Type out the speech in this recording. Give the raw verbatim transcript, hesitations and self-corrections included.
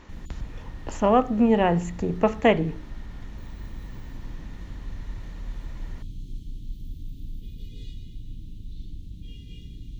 салат генеральский повтори